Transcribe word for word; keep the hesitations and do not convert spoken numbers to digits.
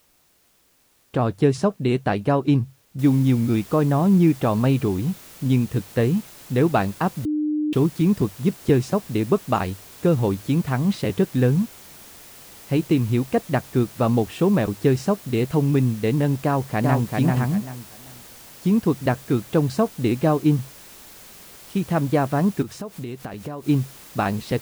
Trò chơi sóc đĩa tại Gaoin, dù nhiều người coi nó như trò may rủi, nhưng thực tế, nếu bạn áp dụng số chiến thuật giúp chơi sóc đĩa bất bại, cơ hội chiến thắng sẽ rất lớn. Hãy tìm hiểu cách đặt cược và một số mẹo chơi sóc đĩa thông minh để nâng cao khả năng chiến thắng. Chiến thuật đặt cược trong sóc đĩa Gaoin. Khi tham gia ván cược sóc đĩa tại Gaoin, bạn sẽ